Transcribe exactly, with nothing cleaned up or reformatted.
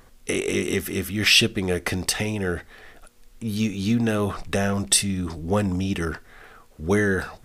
if if you're shipping a container, you you know down to one meter where